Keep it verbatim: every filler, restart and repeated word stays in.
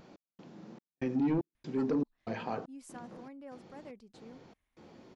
I knew its rhythm by heart. You saw Thorndale's brother, did you?